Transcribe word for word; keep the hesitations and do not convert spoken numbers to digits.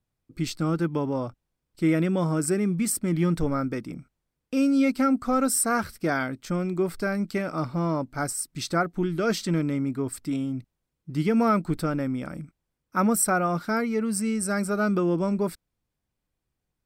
پیشنهاد بابا که یعنی ما حاضریم بیست میلیون تومان بدیم. این یکم کارو سخت کرد چون گفتن که آها پس بیشتر پول داشتین و نمیگفتین، دیگه ما هم کوتاه نمیاییم. اما سر آخر یه روزی زنگ زدم به بابام، گفت